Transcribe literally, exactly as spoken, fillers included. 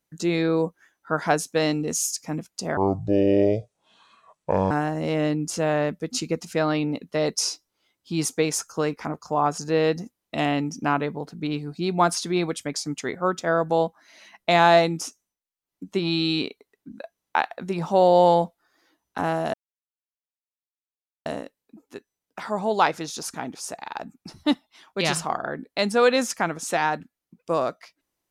do. Her husband is kind of terrible. Uh, and, uh, but you get the feeling that he's basically kind of closeted and not able to be who he wants to be, which makes him treat her terrible. And the, the whole, uh, uh the, her whole life is just kind of sad, which yeah. is hard. And so it is kind of a sad book.